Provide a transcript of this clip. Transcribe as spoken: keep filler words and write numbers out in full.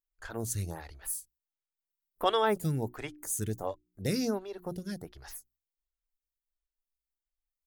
可能性があります。このアイコンをクリックすると例を見ることができます。